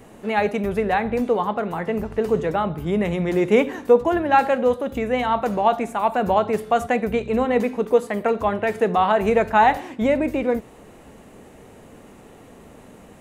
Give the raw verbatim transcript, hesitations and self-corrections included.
आई थी New Zealand team, तो वहां पर मार्टिन गप्टिल को जगह भी नहीं मिली थी। तो कुल मिलाकर दोस्तों चीजें यहां पर बहुत ही साफ है, बहुत ही स्पष्ट है, क्योंकि इन्होंने भी खुद को सेंट्रल कॉन्ट्रैक्ट से बाहर ही रखा है। ये भी टी ट्वेंटी